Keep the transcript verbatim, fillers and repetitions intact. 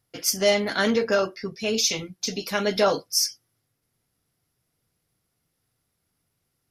then undergo pupation to become adults.